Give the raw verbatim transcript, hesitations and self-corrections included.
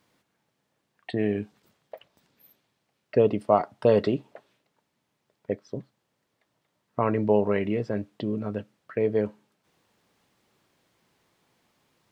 to thirty-five, thirty pixels, rounding ball radius, and do another preview.